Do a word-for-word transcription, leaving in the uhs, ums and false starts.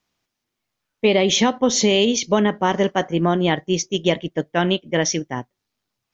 Per això posseeix bona part del patrimoni artístic i arquitectònic de la ciutat.